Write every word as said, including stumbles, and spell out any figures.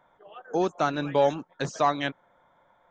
O Tannenbaum is sung in